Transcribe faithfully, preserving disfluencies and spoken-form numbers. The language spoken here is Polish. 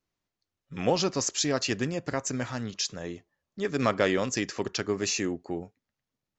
Może to sprzyjać jedynie pracy mechanicznej, nie wymagającej twórczego wysiłku.